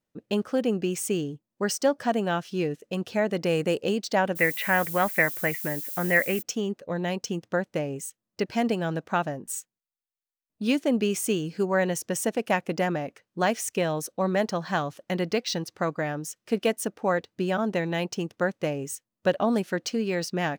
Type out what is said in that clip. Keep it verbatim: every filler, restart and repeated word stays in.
including B C, were still cutting off youth in care the day they aged out of their child welfare placements on their eighteenth or nineteenth birthdays, depending on the province. Youth in B C who were in a specific academic, life skills or mental health and addictions programs could get support beyond their nineteenth birthdays, but only for two years max